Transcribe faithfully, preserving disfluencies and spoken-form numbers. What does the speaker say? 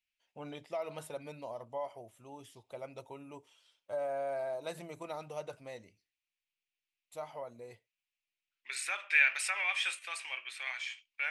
وانه يطلع له مثلا منه ارباح وفلوس والكلام ده كله. آه لازم يكون عنده هدف مالي. صح ولا ايه؟ بالظبط يعني، بس انا ما بعرفش استثمر بصراحه،